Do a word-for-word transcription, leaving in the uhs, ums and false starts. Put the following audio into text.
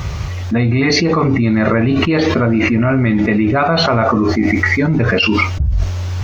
La iglesia contiene reliquias tradicionalmente ligadas a la crucifixión de Jesús.